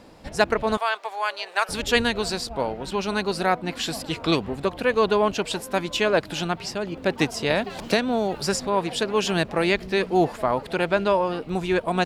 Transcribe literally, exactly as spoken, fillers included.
Zaproponowałem powołanie nadzwyczajnego zespołu złożonego z radnych wszystkich klubów, do którego dołączą przedstawiciele, którzy napisali petycję. Temu zespołowi przedłożymy projekty uchwał, które będą mówiły o